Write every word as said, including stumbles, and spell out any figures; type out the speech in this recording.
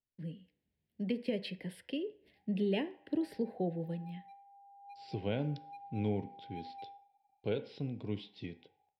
Дитячі казки для прослуховування. Свен Норквіст. Петсон грустит.